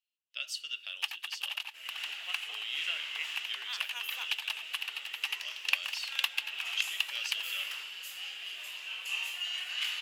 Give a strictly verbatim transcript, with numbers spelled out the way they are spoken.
That's for the panel to decide. Or you don't yet. You're exactly what I'm looking for. Likewise. Should we put ourselves down?